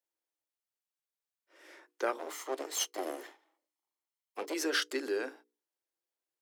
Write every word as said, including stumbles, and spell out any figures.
Darauf wurde es still. Und dieser Stille